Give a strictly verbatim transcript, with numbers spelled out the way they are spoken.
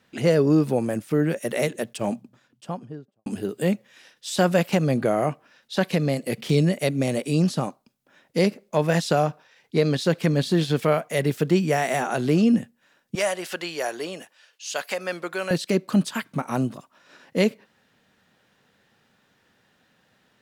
herude, hvor man føler, at alt er tom. Tomhed, tomhed, ikke? Så hvad kan man gøre? Så kan man erkende, at man er ensom, ikke? Og hvad så? Jamen, så kan man sige sig for, er det fordi, jeg er alene? Ja, det er fordi, jeg er alene. Så kan man begynde at skabe kontakt med andre, ikke?